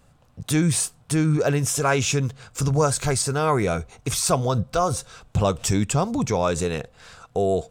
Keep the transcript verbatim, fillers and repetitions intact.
do do an installation for the worst case scenario if someone does plug two tumble dryers in it, or